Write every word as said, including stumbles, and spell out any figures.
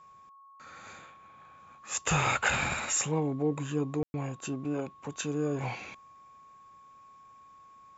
Так, слава богу, я думаю, тебя потеряю.